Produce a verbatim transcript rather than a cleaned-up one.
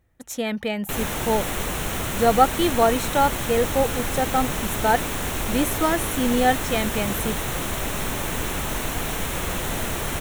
Championship हो, जबकि वरिष्ठ खेलको उच्चतम स्तर विश्व सिनियर च्याम्पियनसिप।